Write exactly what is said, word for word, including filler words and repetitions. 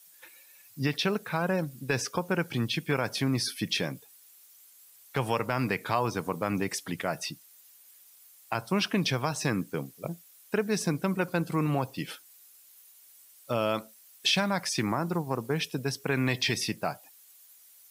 e cel care descoperă principiul rațiunii suficiente. Că vorbeam de cauze, vorbeam de explicații. Atunci când ceva se întâmplă, trebuie să se întâmple pentru un motiv. Uh, și Anaximandru vorbește despre necesitate.